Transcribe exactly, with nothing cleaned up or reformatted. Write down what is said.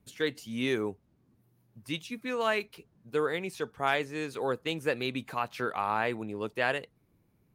straight to you. Did you feel like there were any surprises or things that maybe caught your eye when you looked at it?